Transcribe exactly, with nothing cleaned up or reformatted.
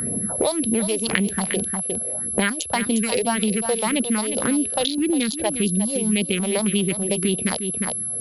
Und wie wir sie antreffen. Dann sprechen wir über Risiko Management und verschiedene Strategien, mit denen man Risiken begegnet.